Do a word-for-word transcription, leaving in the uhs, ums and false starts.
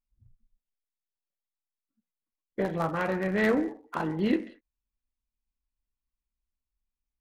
Per la Mare de Déu, al llit.